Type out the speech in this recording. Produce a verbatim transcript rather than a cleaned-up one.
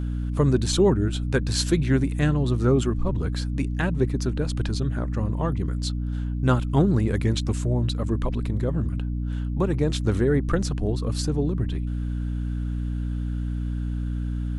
From the disorders that disfigure the annals of those republics, the advocates of despotism have drawn arguments, not only against the forms of republican government, but against the very principles of civil liberty.